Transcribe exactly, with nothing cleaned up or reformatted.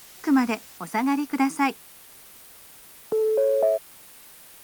までお下がりください。